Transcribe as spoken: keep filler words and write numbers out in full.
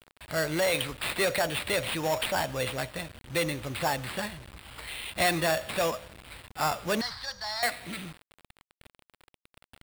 Her legs were still kind of stiff. She walked sideways like that, bending from side to side. And uh, so uh, when they stood there,